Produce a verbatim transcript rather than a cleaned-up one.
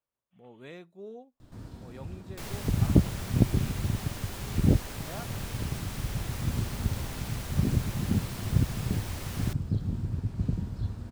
뭐 외고, 뭐 영재고, 대학.